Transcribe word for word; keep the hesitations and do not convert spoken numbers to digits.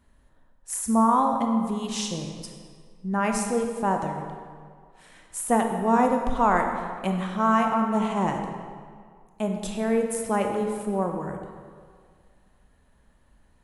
Small and V-shaped, nicely feathered, set wide apart and high on the head, and carried slightly forward.